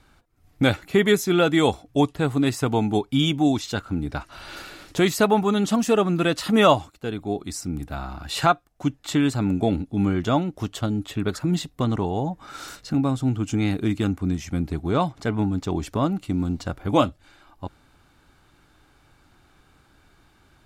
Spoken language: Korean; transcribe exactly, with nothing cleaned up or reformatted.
네, 케이비에스 라디오 오태훈의 시사본부 이 부 시작합니다. 저희 시사본부는 청취자 여러분들의 참여 기다리고 있습니다. 샵 구칠삼공 우물정 구칠삼공 번으로 생방송 도중에 의견 보내주시면 되고요. 짧은 문자 오십 원, 긴 문자 백 원.